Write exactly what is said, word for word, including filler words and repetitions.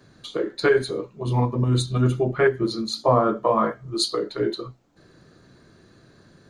Spectator was one of the most notable papers inspired by The Spectator.